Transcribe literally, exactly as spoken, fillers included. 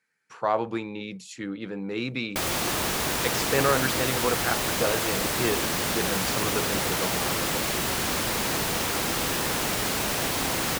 probably need to even maybe expand our understanding of what a pastor does and is, given some of the things that are going on.